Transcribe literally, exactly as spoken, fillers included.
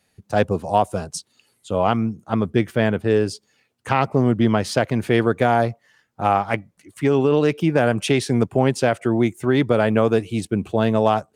type of offense. So I'm I'm a big fan of his. Conklin would be my second favorite guy. Uh, I feel a little icky that I'm chasing the points after week three, but I know that he's been playing a lot